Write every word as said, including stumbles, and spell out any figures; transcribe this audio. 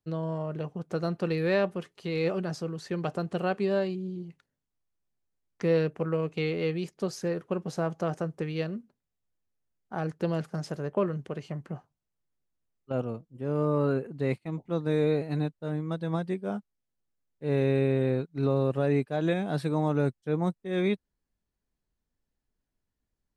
no les gusta tanto la idea porque es una solución bastante rápida y que por lo que he visto se- el cuerpo se adapta bastante bien al tema del cáncer de colon, por ejemplo. Claro, yo de, de ejemplo de en esta misma temática, eh, los radicales, así como los extremos que he visto,